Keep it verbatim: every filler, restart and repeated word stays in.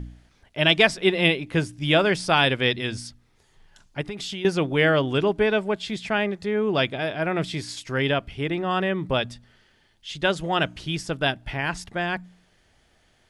And I guess because the other side of it is, I think she is aware a little bit of what she's trying to do. Like, I, I don't know if she's straight up hitting on him, but she does want a piece of that past back.